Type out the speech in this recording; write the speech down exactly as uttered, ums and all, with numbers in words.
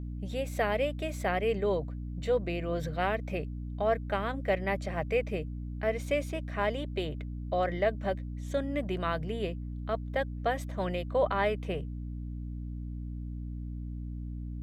ये सारे के सारे लोग, जो बेरोज़गार थे, और काम करना चाहते थे, अरसे से खाली पेट, और लगभग सुन्न दिमाग लिए, अब तक पस्त होने को आए थे।